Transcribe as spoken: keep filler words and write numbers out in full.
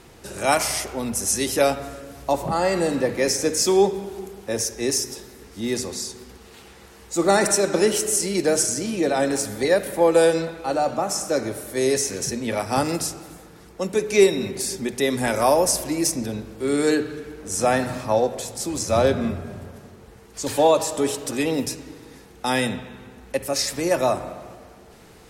rasch und sicher auf einen der Gäste zu. Es ist Jesus. Sogleich zerbricht sie das Siegel eines wertvollen Alabastergefäßes in ihrer Hand und beginnt mit dem herausfließenden Öl sein Haupt zu salben. Sofort durchdringt ein etwas schwerer,